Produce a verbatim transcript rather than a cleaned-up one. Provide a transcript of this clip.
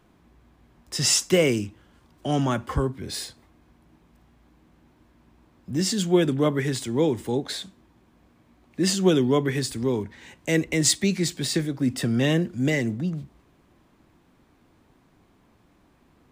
to stay on my purpose. This is where the rubber hits the road, folks. This is where the rubber hits the road. And and speaking specifically to men, men, we